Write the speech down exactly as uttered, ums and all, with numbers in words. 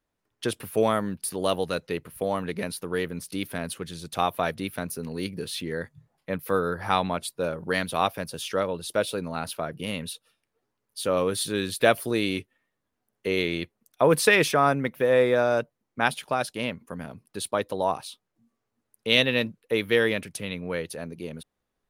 just perform to the level that they performed against the Ravens defense, which is a top five defense in the league this year, and for how much the Rams offense has struggled, especially in the last five games. So this is definitely a, I would say a Sean McVay uh, masterclass game from him, despite the loss, and in a very entertaining way to end the game.